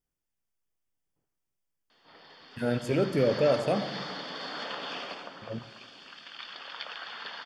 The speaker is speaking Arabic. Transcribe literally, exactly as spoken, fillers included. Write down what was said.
انشيلوتي وقتها صح؟